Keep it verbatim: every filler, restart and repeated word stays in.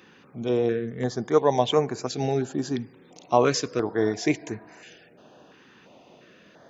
de, en el sentido de programación que se hace muy difícil a veces, pero que existe.